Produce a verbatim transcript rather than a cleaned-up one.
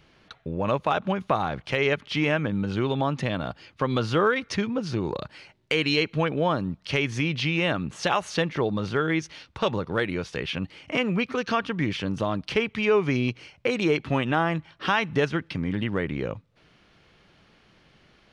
one oh five point five K F G M in Missoula, Montana. From Missouri to Missoula. eighty-eight point one K Z G M, South Central Missouri's public radio station. And weekly contributions on K P O V eighty-eight point nine High Desert Community Radio.